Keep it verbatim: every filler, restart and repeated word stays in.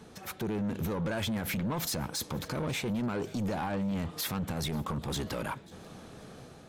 w którym wyobraźnia filmowca spotkała się niemal idealnie z fantazją kompozytora.